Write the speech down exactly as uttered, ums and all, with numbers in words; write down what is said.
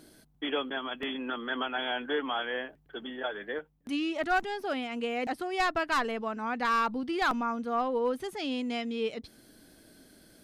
ပြီးတော့မြန်မာဒီမြန်မာနိုင်ငံတွေမှာလည်းထွက်ပြေးရတယ်လေဒီအတော်တွန်းဆိုရင်အငယ်အစိုးရဘက်ကလည်းပေါ့နော်ဒါဘူးတီတောင်မောင်ကျော်ကိုစစ်စင်ရေးနယ်မြေ